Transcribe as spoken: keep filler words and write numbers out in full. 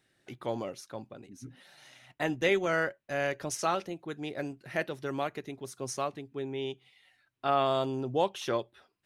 e-commerce companies. Mm-hmm. And they were uh, consulting with me, and head of their marketing was consulting with me on workshop